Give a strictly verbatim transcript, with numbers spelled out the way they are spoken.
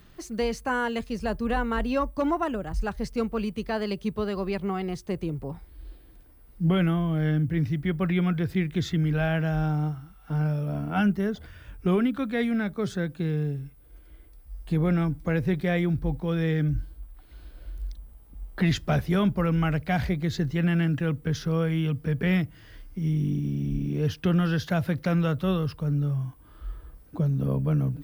De esta legislatura, Mario, ¿cómo valoras la gestión política del equipo de gobierno en este tiempo? Bueno, en principio podríamos decir que similar a, a antes. Lo único que hay una cosa que, que, bueno, parece que hay un poco de crispación por el marcaje que se tienen entre el P S O E y el P P, y esto nos está afectando a todos cuando... cuando bueno,